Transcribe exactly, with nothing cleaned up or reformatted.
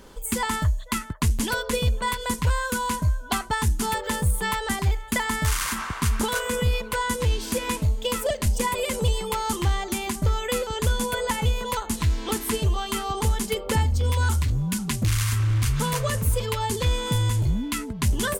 No be by my power, Baba God on Samaleta. Kori ba mi ṣe, kí tó jáyé mi wọ́n máa lè torí olówó láyé mọ̀. Mo ti mọ̀yàn mo di gbajúmọ̀. Owó ti wọlé, no